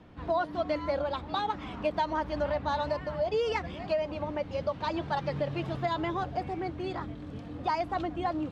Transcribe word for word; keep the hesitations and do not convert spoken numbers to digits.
Pozos del Cerro de las Pavas, que estamos haciendo reparación de tuberías, que venimos metiendo caños para que el servicio sea mejor. Esa es mentira. Ya esa mentira ni